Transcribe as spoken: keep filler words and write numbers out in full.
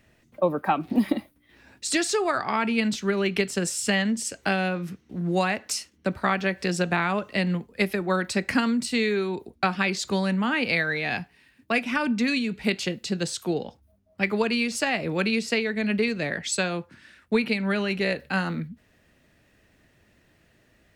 overcome. Just so our audience really gets a sense of what the project is about, and if it were to come to a high school in my area, like, how do you pitch it to the school? Like, what do you say? What do you say you're going to do there? So we can really get um,